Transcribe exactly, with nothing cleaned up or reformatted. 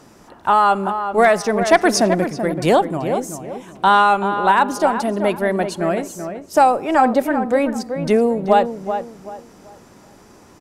Um, whereas German Shepherds tend to make a great deal of noise. Um, Labs don't tend to make very much noise. So, you know, different breeds do what